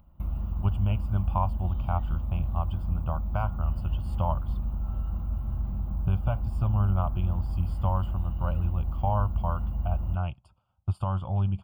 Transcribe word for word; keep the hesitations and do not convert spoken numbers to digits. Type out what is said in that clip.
which makes it impossible to capture faint objects in the dark background, such as stars. The effect is similar to not being able to see stars from a brightly lit car parked at night. The stars only become